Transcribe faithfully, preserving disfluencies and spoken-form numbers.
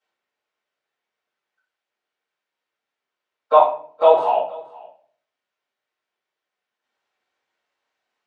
高高考。